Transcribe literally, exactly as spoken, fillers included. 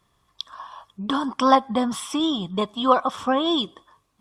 Don't let them see that you are afraid.